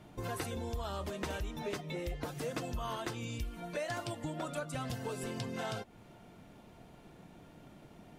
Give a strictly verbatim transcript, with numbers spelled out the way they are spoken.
kasimu wawe ngali pede ate mumani bera mugumu totya mukozi muna